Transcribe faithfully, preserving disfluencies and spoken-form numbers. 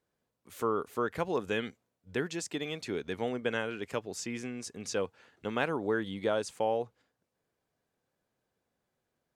for for a couple of them, they're just getting into it. They've only been at it a couple seasons, and so no matter where you guys fall,